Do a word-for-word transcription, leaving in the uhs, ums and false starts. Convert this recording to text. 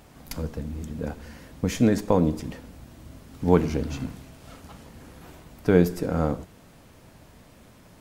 в этом мире. Да. Мужчина-исполнитель воли женщины. То есть